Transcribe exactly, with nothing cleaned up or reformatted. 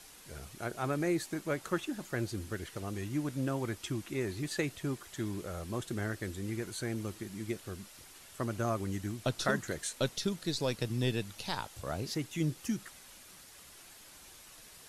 Yeah. I, I'm amazed that, well, of course, you have friends in British Columbia. You wouldn't know what a toque is. You say toque to uh, most Americans, and you get the same look that you get for, from a dog when you do a card toque, tricks. A toque is like a knitted cap, right? C'est une toque.